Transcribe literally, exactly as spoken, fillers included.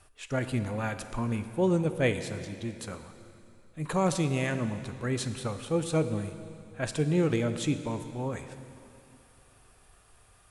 striking the lad's pony full in the face as he did so, and causing the animal to brace himself so suddenly as to nearly unseat both boys.